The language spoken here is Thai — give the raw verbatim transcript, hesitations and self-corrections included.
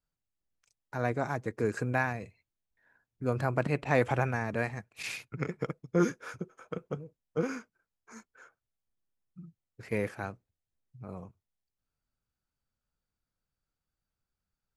อะไรก็อาจจะเกิดขึ้นได้รวมทั้งประเทศไทยพัฒนาด้วยฮะโอเคครับอ๋อ